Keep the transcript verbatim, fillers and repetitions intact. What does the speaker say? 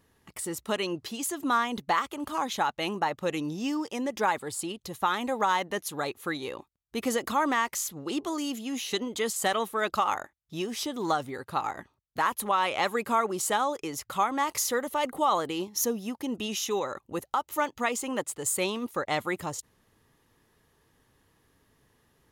X is putting peace of mind back in car shopping by putting you in the driver's seat to find a ride that's right for you. Because at CarMax, we believe you shouldn't just settle for a car. You should love your car. That's why every car we sell is CarMax certified quality, so you can be sure with upfront pricing that's the same for every customer.